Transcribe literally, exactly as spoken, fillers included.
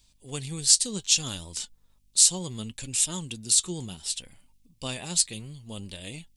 When he was still a child, Solomon confounded the schoolmaster by asking one day,